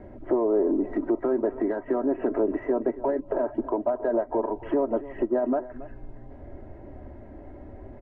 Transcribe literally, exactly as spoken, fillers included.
sobre el Instituto de Investigaciones en Rendición de Cuentas y Combate a la Corrupción, así se llama.